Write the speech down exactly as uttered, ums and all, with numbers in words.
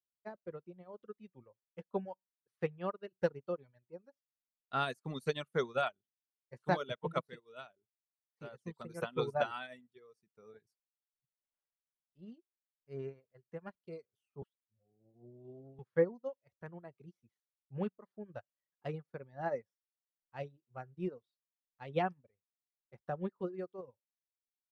pero tiene otro título. Es como señor del territorio, ¿me entiendes? Ah, es como un señor feudal. Es como de la Exacto, época como se, feudal. O sí, sea, es sí, un cuando señor están los feudal. daimyos y todo eso. Y eh, el tema es que su, su feudo está en una crisis muy profunda. Hay enfermedades, hay bandidos, hay hambre, está muy jodido todo.